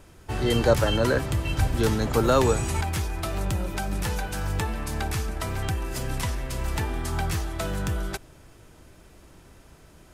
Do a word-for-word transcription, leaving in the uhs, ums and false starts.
ये इनका पैनल है जो हमने खोला हुआ है।